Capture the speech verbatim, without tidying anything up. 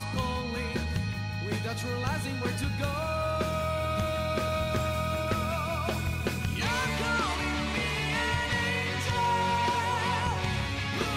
Calling without realizing where to go.